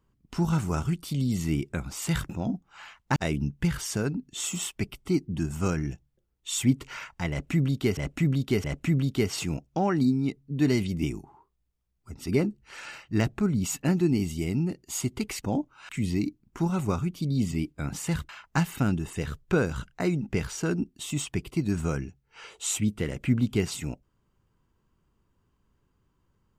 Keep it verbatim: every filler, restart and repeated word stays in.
pour avoir utilisé un serpent à une personne suspectée de vol, suite à la, publica- la, publica- la publication en ligne de la vidéo. Once again, la police indonésienne s'est excusée pour avoir utilisé un serpent afin de faire peur à une personne suspectée de vol, suite à la publication